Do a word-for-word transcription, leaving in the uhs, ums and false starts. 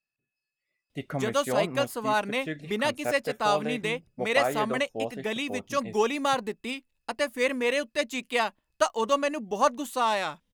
ਜਦੋਂ ਸਾਈਕਲ ਸਵਾਰ ਨੇ ਬਿਨਾਂ ਕਿਸੇ ਚੇਤਾਵਨੀ ਦੇ ਮੇਰੇ ਸਾਹਮਣੇ ਇੱਕ ਗਲੀ ਵਿੱਚੋਂ ਗੋਲੀ ਮਾਰ ਦਿੱਤੀ ਅਤੇ ਫਿਰ ਮੇਰੇ ਉੱਤੇ ਚੀਕਿਆ ਤਾਂ ਉਦੋਂ ਮੈਨੂੰ ਬਹੁਤ ਗੁੱਸਾ ਆਇਆ।